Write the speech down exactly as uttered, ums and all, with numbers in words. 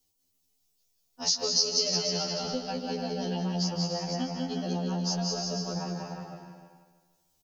Es considera una font divertida de la dansa moderna i de la dansa contemporània.